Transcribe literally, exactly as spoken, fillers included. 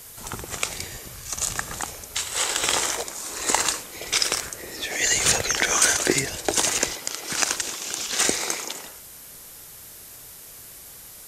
It's really fucking drawn out video.